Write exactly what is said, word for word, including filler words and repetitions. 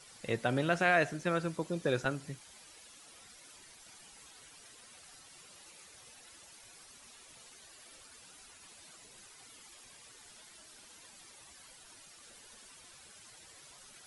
Eh, también la saga de Cell se me hace un poco interesante.